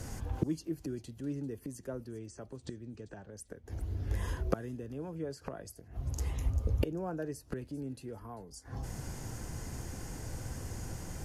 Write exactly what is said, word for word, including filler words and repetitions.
which if they were to do it in the physical, they were supposed to even get arrested. But in the name of Jesus Christ, anyone that is breaking into your house,